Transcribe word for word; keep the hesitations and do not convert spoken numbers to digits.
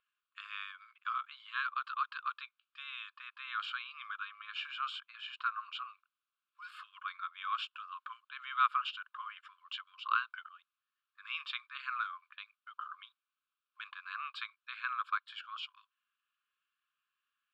Øh, og, ja, og, og, og det, det, det, det er jeg så enig med dig i, men jeg synes også, jeg synes, der er nogle sådan udfordringer, vi også støder på. Det er vi i hvert fald stødt på i forhold til vores eget byggeri. Den ene ting, det handler jo omkring økonomi, men den anden ting, det handler faktisk også om